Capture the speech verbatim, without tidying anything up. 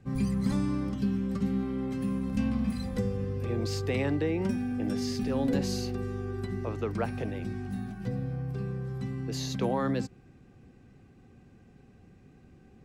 I am standing in the stillness of the reckoning. The storm is